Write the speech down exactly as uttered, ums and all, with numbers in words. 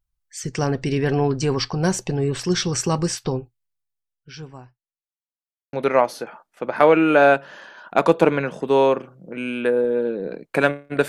Светлана перевернула девушку на спину и услышала слабый стон. Жива. مدير رعاة الصحة فبحاول أكتر من الخضار الكلام ده